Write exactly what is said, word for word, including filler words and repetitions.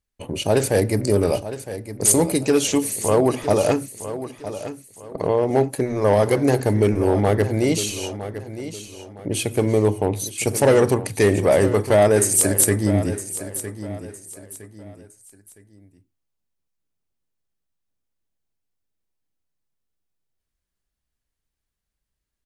مش عارف هيعجبني ولا لا. بس ممكن كده اشوف اول حلقة. اه ممكن لو عجبني هكمله، لو ما عجبنيش مش هكمله خالص، مش هتفرج على تركي تاني بقى، يبقى كفاية على سلسلة سجين دي.